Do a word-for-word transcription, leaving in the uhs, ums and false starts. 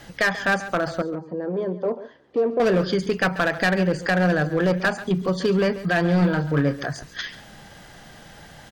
cajas para su almacenamiento, tiempo de logística para carga y descarga de las boletas y posible daño en las boletas.